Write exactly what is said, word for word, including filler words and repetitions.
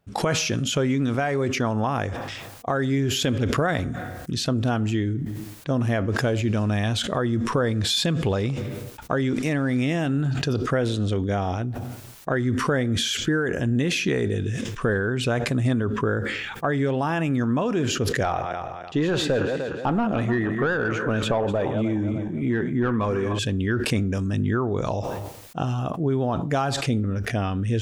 question so you can evaluate your own life. Are you simply praying? Sometimes you don't have because you don't ask. Are you praying simply? Are you entering in to the presence of God? Are you praying Spirit-initiated prayers? That can hinder prayer. Are you aligning your motives with God? Jesus said, I'm not going to hear your prayers when it's all about you, your, your motives and your kingdom and your will. Uh, we want God's kingdom to come, His